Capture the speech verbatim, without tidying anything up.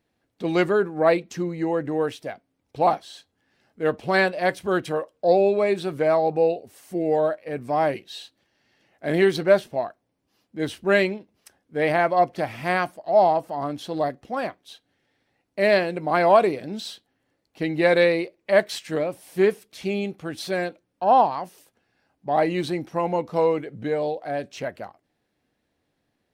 delivered right to your doorstep. Plus, their plant experts are always available for advice. And here's the best part. This spring, they have up to half off on select plants. And my audience can get an extra fifteen percent off by using promo code BILL at checkout.